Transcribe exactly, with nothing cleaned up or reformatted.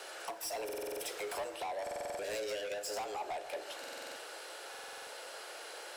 ob es eine gültige Grundlage für mehrjährige Zusammenarbeit gibt.